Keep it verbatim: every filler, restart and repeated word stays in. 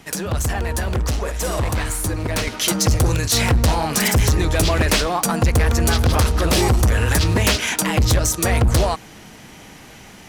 들어 산에 담을 구했던 내 가슴 가득히 오는 체험 누가 뭐래도 언제까지나 rock on you. Believe me, I just make one.